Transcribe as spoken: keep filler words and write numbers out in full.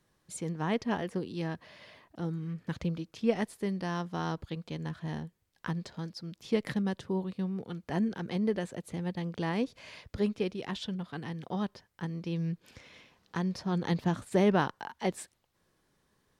ein bisschen weiter. Also ihr, ähm, nachdem die Tierärztin da war, bringt ihr nachher Anton zum Tierkrematorium und dann am Ende, das erzählen wir dann gleich, bringt ihr die Asche noch an einen Ort, an dem Anton einfach selber als